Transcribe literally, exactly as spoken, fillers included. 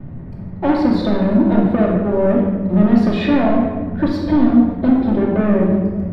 Also starring on Fred Ward, Vanessa Shaw, Chris Penn, and Peter Berg.